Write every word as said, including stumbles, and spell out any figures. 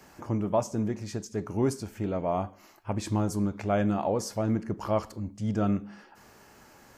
konnte, was denn wirklich jetzt der größte Fehler war, habe ich mal so eine kleine Auswahl mitgebracht und die dann